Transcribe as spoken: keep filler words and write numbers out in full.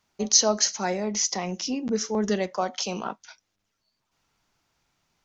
The White Sox fired Stanky before the record came up.